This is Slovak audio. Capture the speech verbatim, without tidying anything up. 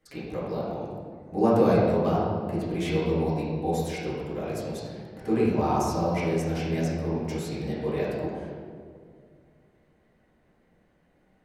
problémov. Bola to aj doba, keď prišiel do módy postštrukturalizmus, ktorý hlásal, že je s našim jazykom čosi v neporiadku.